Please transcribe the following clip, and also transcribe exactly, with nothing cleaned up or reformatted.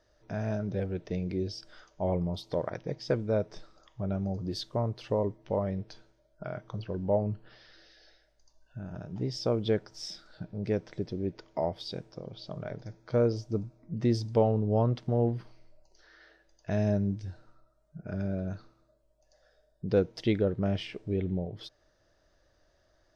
and everything is almost alright, except that when I move this control point, uh, control bone, uh, these objects get a little bit offset or something like that, because the this bone won't move and uh, the trigger mesh will move.